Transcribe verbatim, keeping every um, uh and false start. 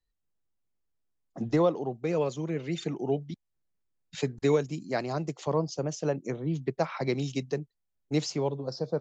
الدول الأوروبية وأزور الريف الأوروبي في الدول دي. يعني عندك فرنسا مثلا الريف بتاعها جميل جدا، نفسي برضو أسافر